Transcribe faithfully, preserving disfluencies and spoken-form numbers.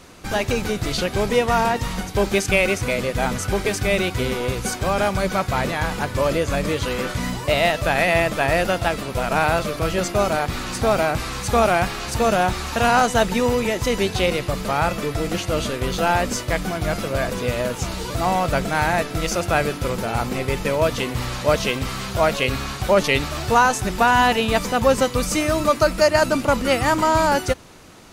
Таких детишек убивать. Спуки, скэри, скелетон, спуки, скэри, кит. Скоро мой папаня от боли завяжет. Это, это, это так будоражит. Очень скоро, скоро, скоро, скоро разобью я тебе черепа партию. Будешь тоже визжать, как мой мертвый отец. Но догнать не составит труда. Мне ведь ты очень, очень, очень, очень классный парень. Я с тобой затусил, но только рядом проблема.